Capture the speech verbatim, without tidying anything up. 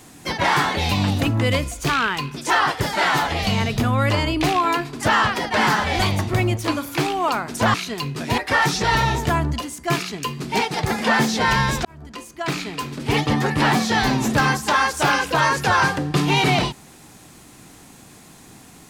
About it. I think that it's time to talk about it. Can't ignore it anymore. Talk about it. Let's bring it to the floor. Discussion. Percussion. Start the discussion. Hit the percussion. Start the discussion. Hit the percussion. Start, start, start, start, start. Hit it.